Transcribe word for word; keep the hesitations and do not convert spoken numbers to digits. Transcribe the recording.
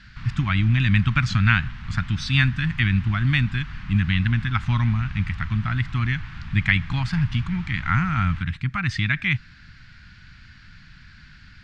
esto, hay un elemento personal. O sea, tú sientes eventualmente, independientemente de la forma en que está contada la historia, de que hay cosas aquí como que, ah, pero es que pareciera que